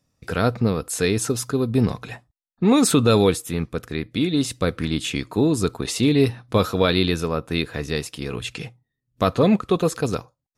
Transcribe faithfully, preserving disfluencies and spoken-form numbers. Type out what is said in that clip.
кратного цейсовского бинокля. Мы с удовольствием подкрепились, попили чайку, закусили, похвалили золотые хозяйские ручки. Потом кто-то сказал: